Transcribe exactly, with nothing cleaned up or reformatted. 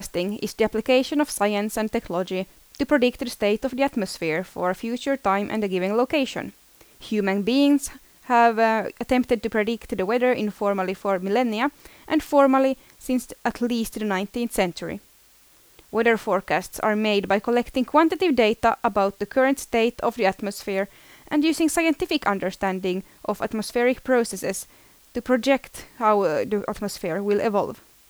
Forecasting is the application of science and technology to predict the state of the atmosphere for a future time and a given location. Human beings have uh, attempted to predict the weather informally for millennia, and formally since at least the nineteenth century. Weather forecasts are made by collecting quantitative data about the current state of the atmosphere and using scientific understanding of atmospheric processes to project how uh, the atmosphere will evolve.